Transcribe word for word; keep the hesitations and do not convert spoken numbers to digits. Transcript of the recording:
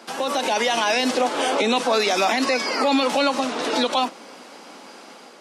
Cosas que habían adentro y no podían. La gente, como, con lo, lo,